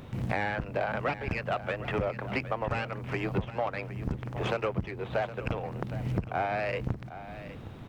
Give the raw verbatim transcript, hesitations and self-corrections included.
and uh, wrapping it up into a complete memorandum for you this morning to send over to you this afternoon. I, I